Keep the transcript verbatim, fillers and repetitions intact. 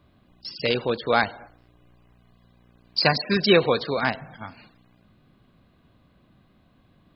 谁活出爱？向世界活出爱啊！